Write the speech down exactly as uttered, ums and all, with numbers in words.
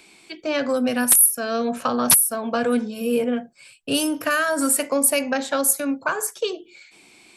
que tem aglomeração, falação, barulheira. E em casa você consegue baixar os filmes quase que